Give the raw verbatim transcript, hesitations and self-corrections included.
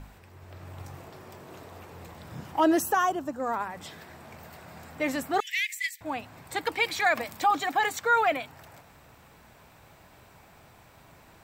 On the side of the garage, there's this little access point. Took a picture of it. Told you to put a screw in it.